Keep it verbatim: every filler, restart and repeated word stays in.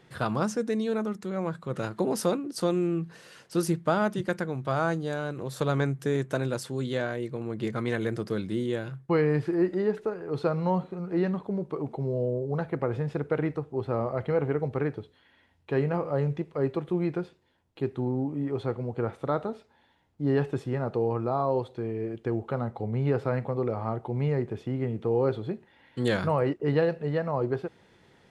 Jamás he tenido una tortuga mascota. ¿Cómo son? ¿Son, son simpáticas, te acompañan o solamente están en la suya y como que caminan lento todo el día? Pues e- ella está, o sea, no, es- ella no es como, pe- como unas que parecen ser perritos, o sea, ¿a qué me refiero con perritos? Que hay una, hay un tipo, hay tortuguitas que tú, y, o sea, como que las tratas y ellas te siguen a todos lados, te, te buscan a comida, saben cuándo le vas a dar comida y te siguen y todo eso, ¿sí? Ya. No, e- ella, ella no, hay veces.